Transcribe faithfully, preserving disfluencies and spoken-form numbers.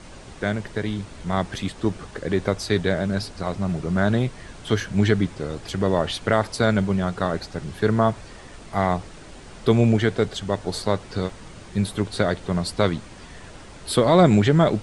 ten, který má přístup k editaci D N S záznamu domény, což může být třeba váš správce nebo nějaká externí firma, a tomu můžete třeba poslat instrukce, ať to nastaví. Co ale můžeme